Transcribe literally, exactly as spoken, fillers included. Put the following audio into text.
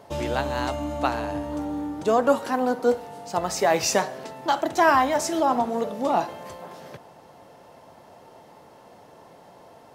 Bilang apa? Jodoh kan lo tuh sama si Aisyah. Nggak percaya sih lo sama mulut gua.